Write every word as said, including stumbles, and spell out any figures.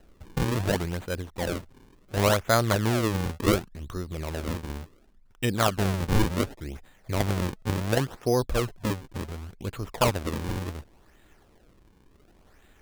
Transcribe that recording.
new headiness at his goal, and where I found my new great improvement on the way. It not being a good mystery, and only an immense four-post bid system, which was quite a bit.